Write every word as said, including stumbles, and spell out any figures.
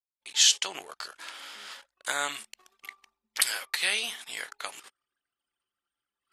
a stoneworker. Um, okay, here come